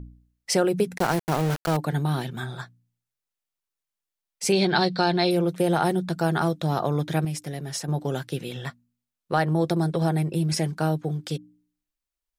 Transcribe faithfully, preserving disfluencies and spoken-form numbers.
Se oli pitkä aika olla kaukana maailmalla. Siihen aikaan ei ollut vielä ainuttakaan autoa ollut rämistelemässä Mukulakivillä. Vain muutaman tuhannen ihmisen kaupunki,